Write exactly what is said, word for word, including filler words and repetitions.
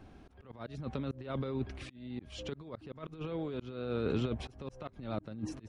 prowadzić, natomiast diabeł tkwi w szczegółach. Ja bardzo żałuję, że, że przez te ostatnie lata nic z tej